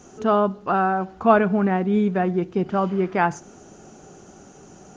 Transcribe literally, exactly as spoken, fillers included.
کتاب کار هنری و یک کتابیه که از